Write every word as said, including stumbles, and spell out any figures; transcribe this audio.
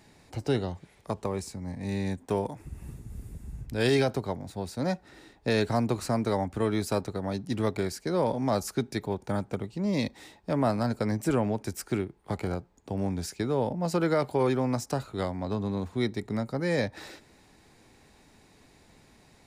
例えがあった方がいいですよね。えーと、映画とかもそうですよね。えー、監督さんとか、まあ、プロデューサーとか、まあ、いるわけですけど、まあ、作っていこうってなった時に、いやまあ、何か熱量を持って作るわけだと思うんですけど、まあ、それがこう、いろんなスタッフが、まあ、どんどんどんどん増えていく中で、